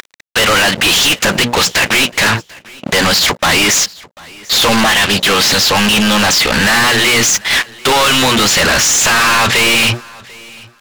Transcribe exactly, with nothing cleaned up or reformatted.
pero las viejitas de Costa Rica, de nuestro país, son maravillosas, son himnos nacionales, todo el mundo se las sabe.